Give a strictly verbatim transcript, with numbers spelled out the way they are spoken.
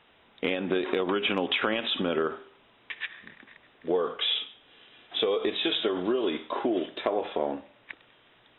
and the original transmitter works. So it's just a really cool telephone.